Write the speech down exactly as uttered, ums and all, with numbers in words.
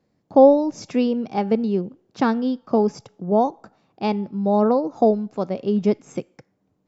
Coldstream Avenue Changi Coast Walk and Moral Home for The Aged Sick